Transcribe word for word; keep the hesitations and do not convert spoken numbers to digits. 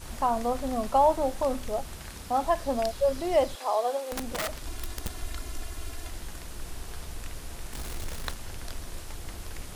上都是那种高度混合，然后它可能就略调了那么一点。